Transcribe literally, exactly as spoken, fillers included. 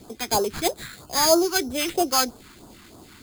একটা collection, all over ড্রেসে gorgeous